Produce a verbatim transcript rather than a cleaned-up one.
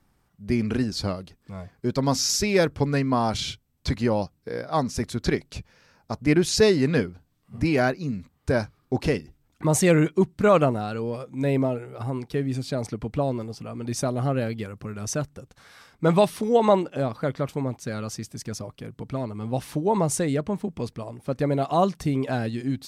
din rishög. Nej. Utan man ser på Neymars, tycker jag, eh, ansiktsuttryck att det du säger nu, det är inte okej. Okay. Man ser hur upprörd han är och Neymar, han kan ju visa känslor på planen och sådär, men det är sällan han reagerar på det där sättet. Men vad får man, ja, självklart får man inte säga rasistiska saker på planen, men vad får man säga på en fotbollsplan? För att jag menar, allting är ju ut,